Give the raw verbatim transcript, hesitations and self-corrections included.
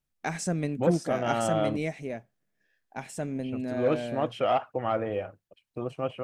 احسن من بص كوكا، احسن انا من يحيى، احسن من شفتلوش آه، ماتش احكم عليه يعني، شفتلوش ماتش